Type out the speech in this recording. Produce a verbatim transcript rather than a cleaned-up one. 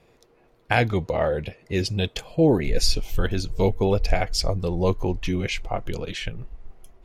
Agobard is notorious for his vocal attacks on the local Jewish population.